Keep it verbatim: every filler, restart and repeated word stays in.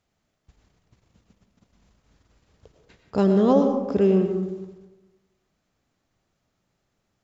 канал крым